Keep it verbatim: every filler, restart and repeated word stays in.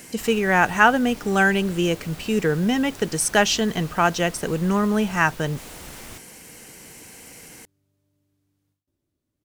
to figure out how to make learning via computer mimic the discussion and projects that would normally happen